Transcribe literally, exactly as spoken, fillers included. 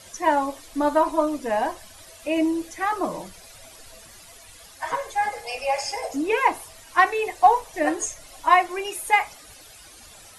Tell Mother Hulda in Tamil. I haven't tried it. Maybe I should. Yes. I mean, often I reset